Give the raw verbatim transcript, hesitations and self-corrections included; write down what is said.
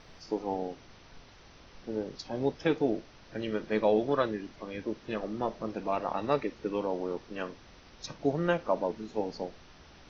있어서 저는 잘못해도 아니면 내가 억울한 일을 당해도 그냥 엄마 아빠한테 말을 안 하게 되더라고요. 그냥 자꾸 혼날까봐 무서워서.